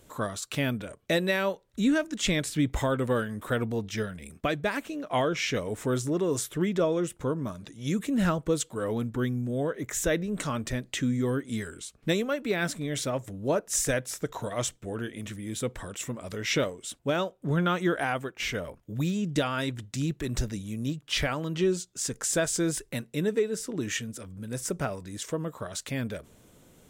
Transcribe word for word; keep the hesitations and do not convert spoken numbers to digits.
across Canada. And now you have the chance to be part of our incredible journey. By backing our show for as little as three dollars per month, you can help us grow and bring more exciting content to your ears. Now you might be asking yourself, what sets the Cross-Border Interviews apart from other shows? Well, we're not your average show. We dive deep into the unique challenges, successes, and innovative solutions of municipalities from across Canada.